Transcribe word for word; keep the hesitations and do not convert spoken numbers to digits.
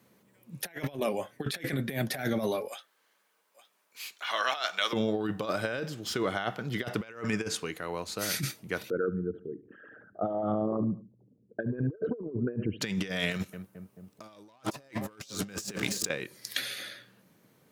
Tagovailoa. We're taking a damn Tagovailoa. All right, another one where we butt heads. We'll see what happens. You got the better of me this week, I will say. You got the better of me this week. Um, and then this one was an interesting game. Uh, La Tech versus Mississippi State.